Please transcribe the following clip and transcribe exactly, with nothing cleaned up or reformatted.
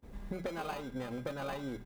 มึงเป็นอะไรอีกเนี่ยมึงเป็นอะไรอีก